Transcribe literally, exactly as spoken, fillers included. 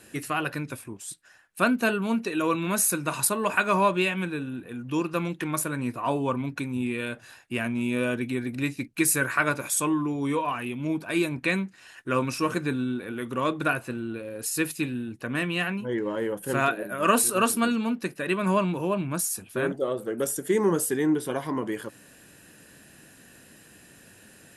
يدفع لك انت فلوس. فانت المنتج لو الممثل ده حصل له حاجه هو بيعمل ال- الدور ده، ممكن مثلا يتعور، ممكن ي... يعني رجل- رجليه تتكسر، حاجه تحصل له، يقع، يموت، ايا كان، لو مش واخد ال... الاجراءات بتاعه ال- السيفتي التمام يعني. ايوه ايوه فهمت قصدك فراس راس مال فهمت المنتج تقريبا هو الم... هو الممثل، فاهم؟ فهمت قصدك. بس في ممثلين بصراحة ما بيخافوش